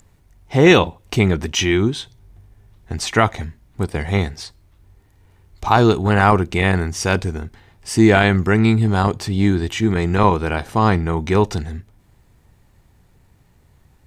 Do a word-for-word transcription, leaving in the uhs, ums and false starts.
"Hail, King of the Jews!" and struck him with their hands. Pilate went out again and said to them, "See, I am bringing him out to you, that you may know that I find no guilt in him."